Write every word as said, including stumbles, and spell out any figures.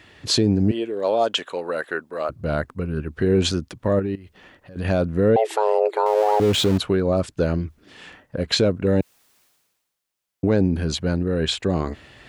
seen the meteorological record brought back, but it appears that the party had had very fine cold weather since we left them, except during the wind has been very strong.